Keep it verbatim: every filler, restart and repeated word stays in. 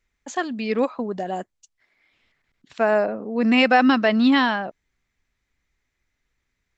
عسل بيروح ودلات. ف وان هي بقى مبانيها.